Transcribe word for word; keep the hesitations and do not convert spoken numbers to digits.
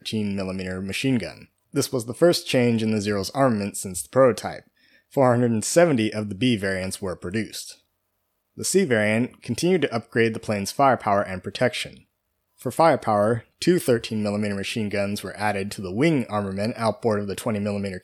thirteen millimeter machine gun. This was the first change in the Zero's armament since the prototype. four hundred seventy of the B variants were produced. The C variant continued to upgrade the plane's firepower and protection. For firepower, two thirteen millimeter machine guns were added to the wing armament outboard of the twenty millimeter